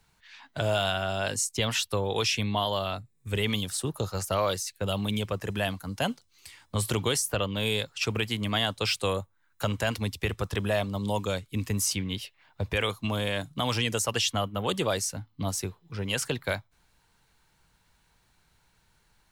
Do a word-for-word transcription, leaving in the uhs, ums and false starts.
э, с тем, что очень мало времени в сутках осталось, когда мы не потребляем контент. Но, с другой стороны, хочу обратить внимание на то, что контент мы теперь потребляем намного интенсивней. Во-первых, мы, нам уже недостаточно одного девайса, у нас их уже несколько.